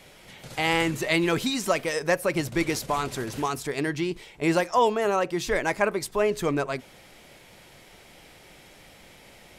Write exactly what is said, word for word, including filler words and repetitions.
And, and you know, he's like, a, that's like his biggest sponsor is Monster Energy. And he's like, oh man, I like your shirt. And I kind of explained to him that like,